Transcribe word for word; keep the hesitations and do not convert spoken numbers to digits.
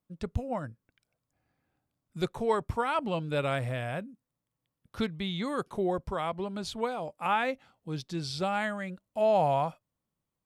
to porn. The core problem that I had could be your core problem as well. I was desiring awe